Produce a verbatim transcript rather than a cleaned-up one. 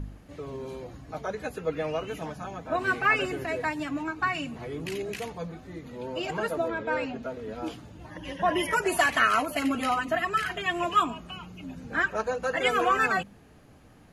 Tuh, nah tadi kan sebagian warga sama-sama tadi. Mau ngapain? Saya tanya, mau ngapain? Nah ini, ini kan pabrik Vigo. Iya, terus mau ngapain? Kok bisa, bisa tahu saya mau diwawancara? Emang ada yang ngomong? Hah? Nah, kan ada yang ngomong apa?